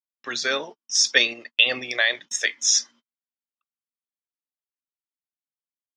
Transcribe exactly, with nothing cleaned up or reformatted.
Brazil, Spain and the United States.